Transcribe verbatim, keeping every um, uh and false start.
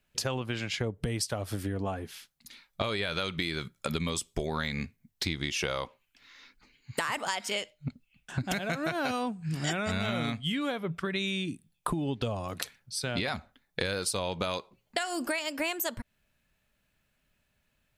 television show based off of your life. Oh yeah, that would be the the most boring T V show. I'd watch it. I don't know. I don't know. Uh, you have a pretty cool dog. So yeah, yeah, it's all about. No, Gra- Graham's a.